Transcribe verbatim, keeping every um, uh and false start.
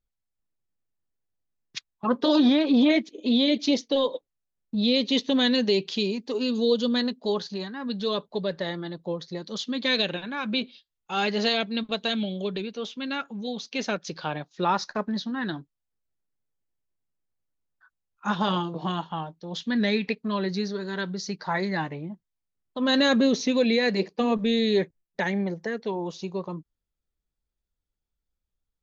हाँ तो ये ये ये चीज तो ये चीज तो मैंने देखी। तो ये वो जो मैंने कोर्स लिया ना, अभी जो आपको बताया मैंने कोर्स लिया, तो उसमें क्या कर रहा है ना अभी, आ, जैसे आपने बताया मोंगो डीबी, तो उसमें ना वो उसके साथ सिखा रहे हैं, फ्लास्क आपने सुना है ना। हाँ हाँ हाँ, तो उसमें नई टेक्नोलॉजीज वगैरह भी सिखाई जा रही हैं। तो मैंने अभी उसी को लिया है, देखता हूँ अभी टाइम मिलता है तो उसी को